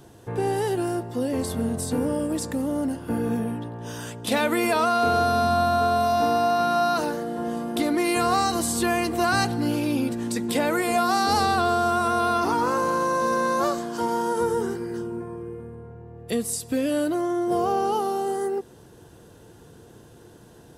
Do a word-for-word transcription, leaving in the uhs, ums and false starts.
Better place where it's always gonna hurt. Carry on. Give me all the strength I need to carry on. It's been a long